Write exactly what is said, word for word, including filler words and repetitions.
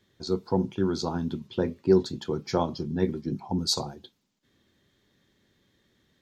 Kaiser promptly resigned and pled guilty to a charge of negligent homicide.